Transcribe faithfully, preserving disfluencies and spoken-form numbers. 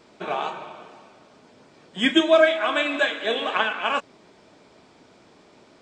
இதுவரை அமைந்த எல்லா